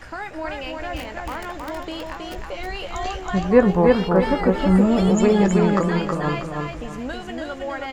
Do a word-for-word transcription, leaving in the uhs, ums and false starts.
Сбербокс, скажи, почему вы не